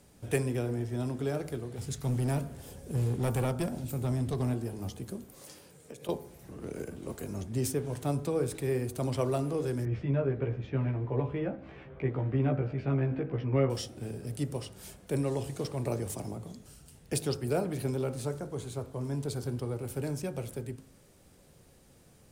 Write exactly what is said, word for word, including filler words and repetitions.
Técnica de medicina nuclear que lo que hace es combinar eh, la terapia, el tratamiento con el diagnóstico. Esto eh, lo que nos dice, por tanto, es que estamos hablando de medicina de precisión en oncología, que combina precisamente pues, nuevos eh, equipos tecnológicos con radiofármaco. Este hospital, Virgen de la Risaca, pues es actualmente ese centro de referencia para este tipo